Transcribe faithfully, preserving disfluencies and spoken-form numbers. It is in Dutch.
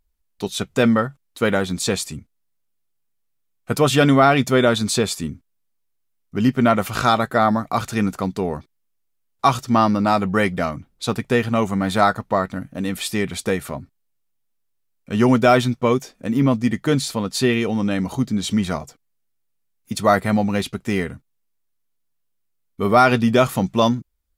tot september tweeduizend zestien. Het was januari tweeduizend zestien. We liepen naar de vergaderkamer achterin het kantoor. Acht maanden na de breakdown zat ik tegenover mijn zakenpartner en investeerder Stefan. Een jonge duizendpoot en iemand die de kunst van het serieondernemen goed in de smiezen had. Iets waar ik hem om respecteerde. We waren die dag van plan